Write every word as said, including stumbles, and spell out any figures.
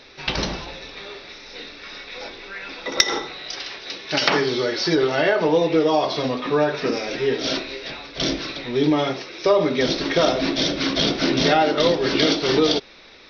Kind of fades as I can see that. I am a little bit off, so I'm going to correct for that here. Leave my thumb against the cut and guide it over just a little.